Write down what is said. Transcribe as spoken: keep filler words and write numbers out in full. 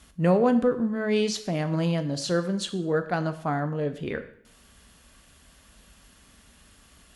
No one but Marie's family and the servants who work on the farm live here.